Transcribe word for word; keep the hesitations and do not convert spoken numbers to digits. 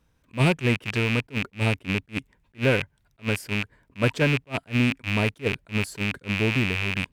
ꯃꯍꯥꯛ ꯂꯩꯈꯤꯗ꯭ꯔꯕ ꯃꯇꯨꯡ ꯃꯍꯥꯛꯀꯤ ꯅꯨꯄꯤ ꯄꯤꯂꯔ ꯑꯃꯁꯨꯡ ꯃꯆꯥꯅꯨꯄꯥ ꯑꯅꯤ ꯃꯥꯏꯀꯦꯜ ꯑꯃꯁꯨꯡ ꯕꯣꯕꯤ ꯂꯩꯍꯧꯔꯤ꯫